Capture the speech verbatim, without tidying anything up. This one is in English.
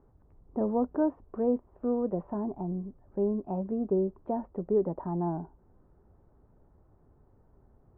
The workers braved through the sun and rain every day just to build the tunnel.